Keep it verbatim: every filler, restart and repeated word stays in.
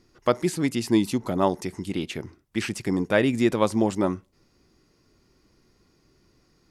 Подписывайтесь на YouTube-канал Техники Речи. Пишите комментарии, где это возможно.